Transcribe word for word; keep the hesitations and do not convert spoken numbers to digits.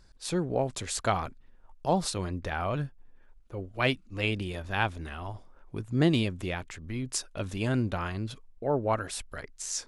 Sir Walter Scott also endowed the White Lady of Avenel with many of the attributes of the Undines or water sprites.